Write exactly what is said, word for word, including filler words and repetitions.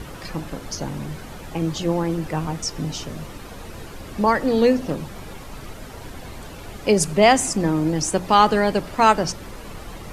comfort zone and join God's mission. Martin Luther is best known as the father of the Protestant